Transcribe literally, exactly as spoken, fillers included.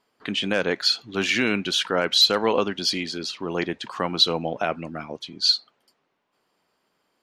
In genetics, Lejeune described several other diseases related to chromosomal abnormalities.